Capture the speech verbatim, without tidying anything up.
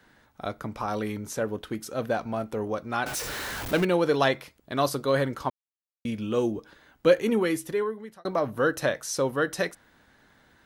uh, compiling several tweaks of that month or whatnot. Let me know what they like, and also go ahead and comment below. But anyways, today we're going to be talking about Vertex. So Vertex